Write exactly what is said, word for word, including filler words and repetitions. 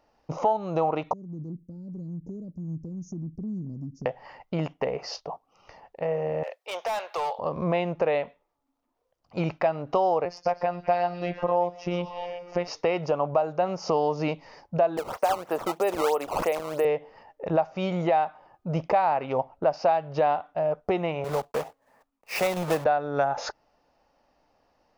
infonde un ricordo del padre ancora più intenso di prima, dice il testo. Eh, intanto, mentre il cantore sta cantando, i proci festeggiano baldanzosi, dalle stanze superiori scende la figlia di Cario, la saggia eh, Penelope, scende dalla